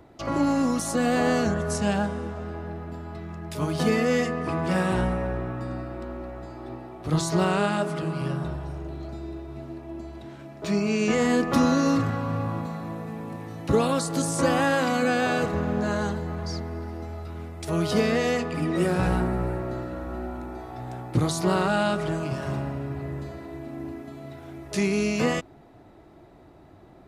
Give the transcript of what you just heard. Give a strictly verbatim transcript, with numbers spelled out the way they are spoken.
U serca Twoje ім'я прославлю я. Ти є тут, просто серед нас. Твоє ім'я прославлю я. Ти є